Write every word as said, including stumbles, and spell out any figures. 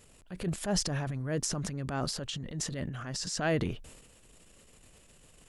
I confess to having read something about such an incident in high society.